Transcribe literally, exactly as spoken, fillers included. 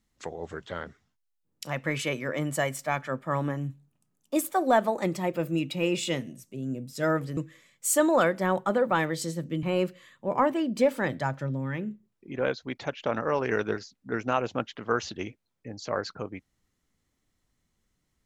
over time. I appreciate your insights, Doctor Perlman. Is the level and type of mutations being observed similar to how other viruses have behaved, or are they different, Doctor Loring? You know, as we touched on earlier, there's there's not as much diversity in SARS-C o V